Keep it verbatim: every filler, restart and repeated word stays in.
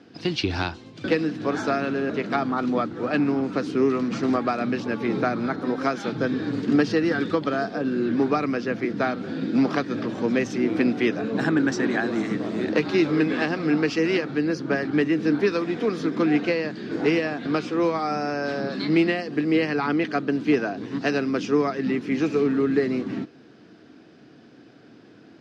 في الجهة. كانت فرصة للالتقاء مع المواطن وأنه نفسروا لهم شنو ما برامجنا في إطار النقل، وخاصة المشاريع الكبرى المبرمجة في إطار المخطط الخماسي في النفيذة. أهم المشاريع هذه أكيد من أهم المشاريع بالنسبة لمدينة النفيذة ولتونس الكل حكاية هي مشروع الميناء بالمياه العميقة بالنفيذة. هذا المشروع اللي في جزء الأولاني